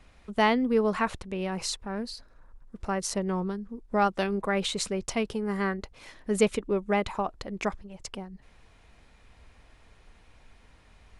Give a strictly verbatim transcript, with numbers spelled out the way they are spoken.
Then we will have to be, I suppose, replied Sir Norman, rather ungraciously taking the hand as if it were red hot and dropping it again.